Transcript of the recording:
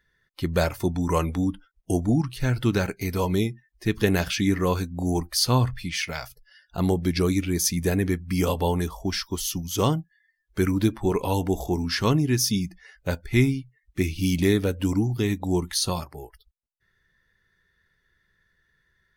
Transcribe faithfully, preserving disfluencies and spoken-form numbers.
که برف و بوران بود عبور کرد و در ادامه طبق نقشه راه گرگسار پیش رفت، اما به جای رسیدن به بیابان خشک و سوزان به رود پرآب و خروشانی رسید و پی به حیله و دروغ گرگسار برد.